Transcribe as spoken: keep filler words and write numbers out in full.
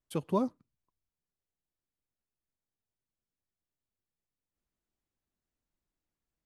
Sur toi?